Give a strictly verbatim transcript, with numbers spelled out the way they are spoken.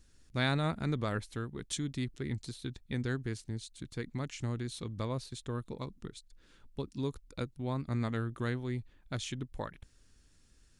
Diana and the barrister were too deeply interested in their business to take much notice of Bella's hysterical outburst, but looked at one another gravely as she departed.